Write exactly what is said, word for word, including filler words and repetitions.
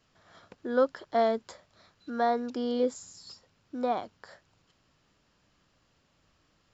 Look at Mandy's neck.